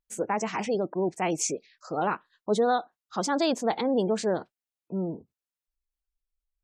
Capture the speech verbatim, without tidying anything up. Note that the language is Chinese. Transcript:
次大家还是一个 group 在一起合了。我觉得好像这一次的 ending 就是，嗯，